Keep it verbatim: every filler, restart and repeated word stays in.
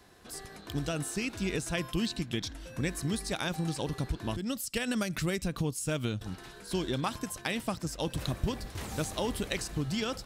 Und dann seht ihr, es seid durchgeglitscht. Und jetzt müsst ihr einfach nur das Auto kaputt machen. Benutzt gerne meinen Creator Code Seville. So, ihr macht jetzt einfach das Auto kaputt. Das Auto explodiert.